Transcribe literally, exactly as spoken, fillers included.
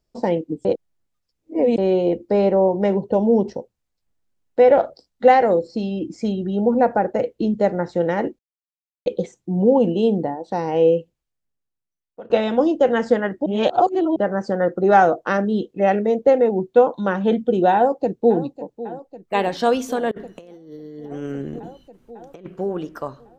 inclusive, eh, pero me gustó mucho. Pero claro, si, si vimos la parte internacional, es muy linda, o sea, es, porque vemos internacional público o el internacional privado. A mí realmente me gustó más el privado que el público. Claro, yo vi solo el, el, el público.